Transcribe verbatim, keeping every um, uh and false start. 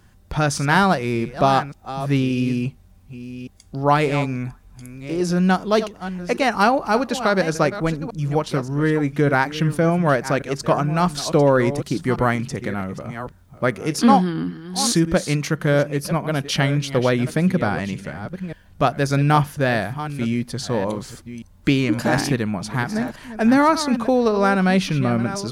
personality, but the writing is enough. Like, again, I, I would describe it as like when you've watched a really good action film where it's like it's got enough story to keep your brain ticking over. Like, it's not mm-hmm. super intricate. It's not going to change the way you think about anything. But there's enough there for you to sort of be invested in what's happening. And there are some cool little animation moments as